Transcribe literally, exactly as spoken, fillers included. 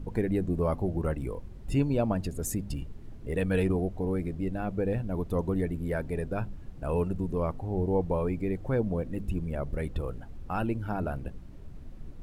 ũkĩrĩria thutha wa kũgurario. Timu ya Manchester City ĩremereirwo gũkorwo ĩgĩthiĩ na mbere na gũtongoria ligi ya Ngeretha na ũũ nĩ thutha wa kũhũrwo bao igĩrĩ kwa ĩmwe nĩ timu ya Brighton. Erling Haaland